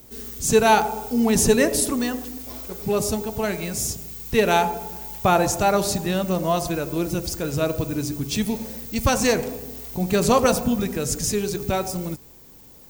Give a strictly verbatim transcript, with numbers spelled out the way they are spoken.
será um excelente instrumento que a população campolarguense terá para estar auxiliando a nós, vereadores, a fiscalizar o Poder Executivo e fazer com que as obras públicas que sejam executadas no município